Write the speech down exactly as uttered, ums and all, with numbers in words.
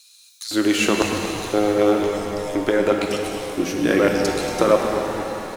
közül is sok uh, példaképp talap